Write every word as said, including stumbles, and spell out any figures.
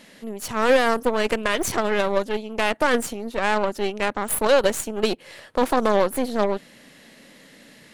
女强人，作为一个男强人，我就应该断情绝爱，我就应该把所有的心力都放到我自己身上。我